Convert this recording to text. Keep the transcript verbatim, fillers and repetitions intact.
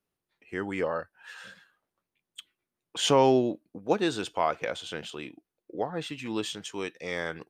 here we are. So, what is this podcast essentially? Why should you listen to it, and